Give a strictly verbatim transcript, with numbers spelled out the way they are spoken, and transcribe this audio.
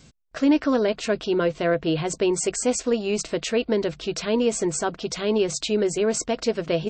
Clinical electrochemotherapy has been successfully used for treatment of cutaneous and subcutaneous tumors irrespective of their